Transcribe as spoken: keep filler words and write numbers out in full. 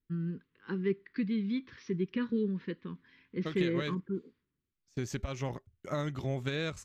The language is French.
Mmh, avec que des vitres, c'est des carreaux en fait. Hein. Et okay, c'est ouais. un peu... C'est, c'est pas genre un grand verre